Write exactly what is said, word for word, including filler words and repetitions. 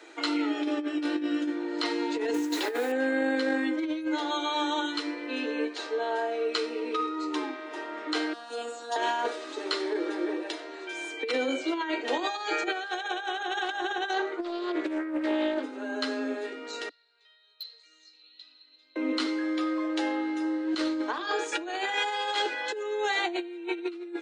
Just turning on each light. His laughter spills like water from the river to the sea. I've swept away